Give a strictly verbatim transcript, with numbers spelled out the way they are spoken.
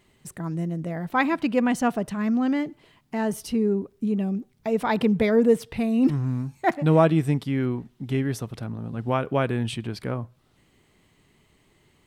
It's gone then and there. If I have to give myself a time limit as to, you know, if I can bear this pain. Mm-hmm. No, why do you think you gave yourself a time limit? Like, why why didn't you just go?